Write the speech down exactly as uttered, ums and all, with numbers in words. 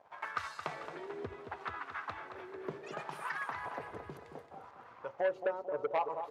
The fourth stop of the Pop